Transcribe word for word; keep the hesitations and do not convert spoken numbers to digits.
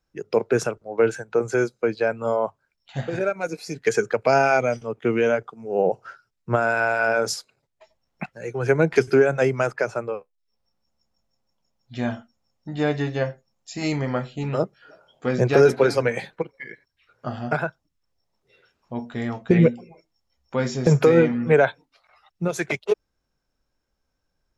y torpes al moverse, entonces pues ya no, pues era más difícil que se escaparan o que hubiera como más, ¿cómo se llaman? Que estuvieran ahí más cazando. Ya, ya, ya, ya. Sí, me imagino. ¿No? Pues entonces ya por eso me... Porque... Ajá. Ajá. Ok, ok. Sí, me... Pues este... Entonces, mira, no sé qué quiero.